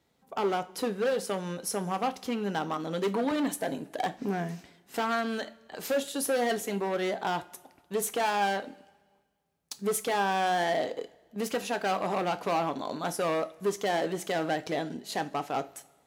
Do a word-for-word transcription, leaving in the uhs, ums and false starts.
alla turer som, som har varit kring den här mannen. Och det går ju nästan inte. Nej. För han, först så säger Helsingborg att vi ska, vi ska, vi ska försöka hålla kvar honom. Alltså vi ska, vi ska verkligen kämpa för att